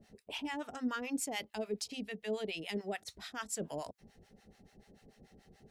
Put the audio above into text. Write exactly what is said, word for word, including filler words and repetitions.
have a mindset of achievability and what's possible.